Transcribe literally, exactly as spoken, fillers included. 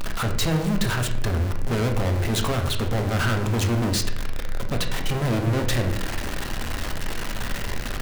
I tell you to have done. Whereupon his grasp upon her hand was released, but he made no attempt